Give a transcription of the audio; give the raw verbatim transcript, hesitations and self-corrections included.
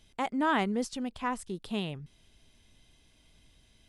At nine, Mister McCaskey came.